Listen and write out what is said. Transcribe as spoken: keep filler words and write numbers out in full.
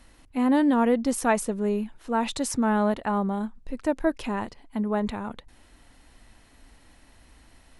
Anna nodded decisively, flashed a smile at Alma, picked up her cat, and went out.